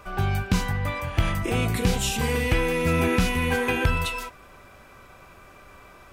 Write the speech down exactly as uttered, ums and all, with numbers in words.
і кричить.